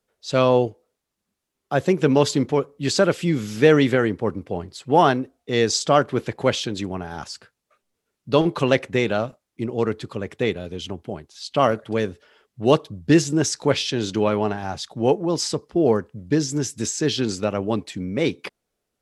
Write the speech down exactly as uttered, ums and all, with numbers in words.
So I think the most important, you said a few very, very important points. One is start with the questions you want to ask. Don't collect data in order to collect data. There's no point. Start with, what business questions do I want to ask? What will support business decisions that I want to make?